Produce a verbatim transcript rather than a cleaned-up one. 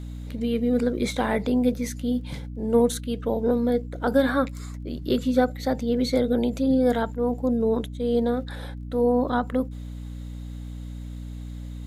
क्योंकि ये भी मतलब स्टार्टिंग है जिसकी नोट्स की प्रॉब्लम है। तो अगर हाँ एक चीज़ आपके साथ ये भी शेयर करनी थी कि अगर आप लोगों को नोट्स चाहिए ना तो आप लोग